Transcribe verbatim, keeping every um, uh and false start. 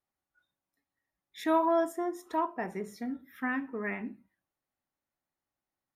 Show horse's top assistant Frank Wren.